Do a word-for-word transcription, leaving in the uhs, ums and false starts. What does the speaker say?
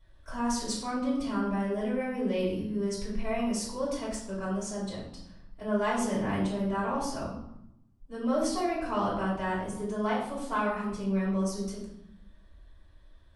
Class was formed in town by a literary lady who was preparing a school textbook on the subject, and Eliza and I joined that also. The most I recall about that is the delightful flower hunting rambles we took